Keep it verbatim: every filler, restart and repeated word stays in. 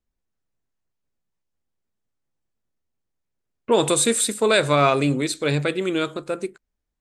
Pronto, se, se for levar linguiça, por exemplo, vai diminuir a quantidade de